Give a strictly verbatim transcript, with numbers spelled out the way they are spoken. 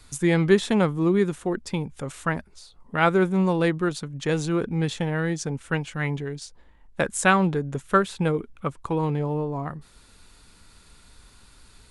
was the ambition of Louis the fourteenth of France, rather than the labors of Jesuit missionaries and French rangers, that sounded the first note of colonial alarm.